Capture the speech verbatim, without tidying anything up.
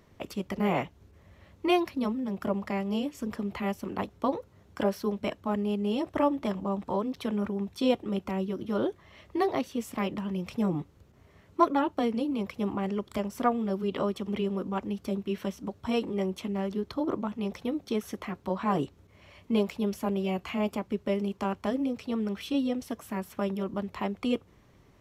ចេតនានាងខ្ញុំនឹងក្រុមការងារសង្ឃឹមថាសម្ដេចពងក្រសួងពាក់ព័ន្ធនានាព្រមទាំងបងប្អូនជនរួមជាតិមេត្តាយោគយល់និងអធិស្ឋានដល់នាងខ្ញុំមកដល់ពេលនេះនាងខ្ញុំបានលុបទាំងស្រុងនៅវីដេអូចម្រៀងមួយបទនេះចេញពី Facebook Page និង Channel YouTube របស់នាងខ្ញុំជាស្ថាពរហើយនាងខ្ញុំសន្យាថាចាប់ពីពេលនេះតទៅនាងខ្ញុំនឹងព្យាយាមសិក្សាស្វែងយល់បន្ថែមទៀត